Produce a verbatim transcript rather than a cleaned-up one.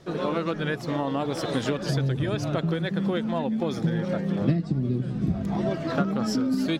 Ove godine recimo imamo naglasak na životu Svetog Josipa koji je nekako uvijek malo pozadini. Kako se svi